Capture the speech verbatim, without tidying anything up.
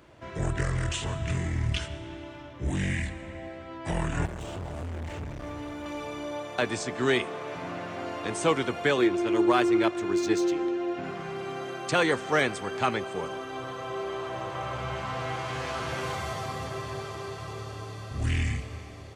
Organics are doomed. We are your solution. I disagree. And so do the billions that are rising up to resist you. Tell your friends we're coming for them.